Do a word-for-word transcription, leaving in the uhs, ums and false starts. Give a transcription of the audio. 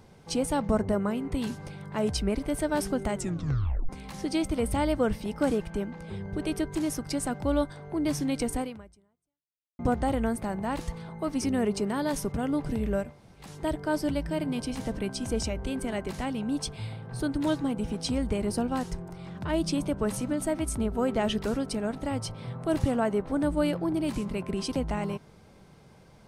Ce să abordăm mai întâi? Aici merită să vă ascultați. Sugestiile sale vor fi corecte. Puteți obține succes acolo unde sunt necesare imaginația, abordare non-standard, o viziune originală asupra lucrurilor. Dar cazurile care necesită precizie și atenție la detalii mici sunt mult mai dificil de rezolvat. Aici este posibil să aveți nevoie de ajutorul celor dragi, vor prelua de bunăvoie unele dintre grijile tale.